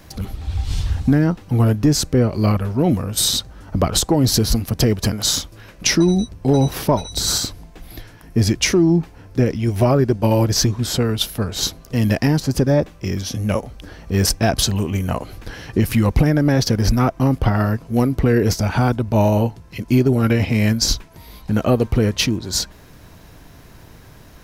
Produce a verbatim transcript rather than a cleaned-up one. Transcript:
Now I'm going to dispel a lot of rumors about the scoring system for table tennis. True or false? Is it true that you volley the ball to see who serves first? And the answer to that is no. It's absolutely no. If you are playing a match that is not umpired, one player is to hide the ball in either one of their hands and the other player chooses.